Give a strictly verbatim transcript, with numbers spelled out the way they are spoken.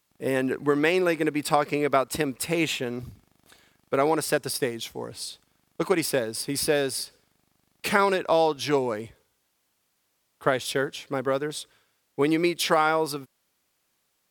And we're mainly going to be talking about temptation, but I want to set the stage for us. Look what he says. He says, count it all joy, Christ Church, my brothers, when you meet trials of